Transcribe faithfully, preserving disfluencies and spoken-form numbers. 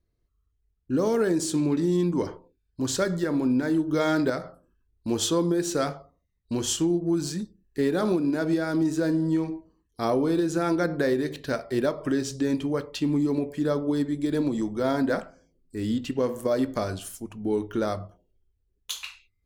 Lawrence Mulindwa musajja munnayuganda, musomesa, musuubuzi era munnabyamizannyo aweereza nga director era president wa ttiimu y'omupiira gw'ebigere mu Uganda eyitibwa Vipers Football Club.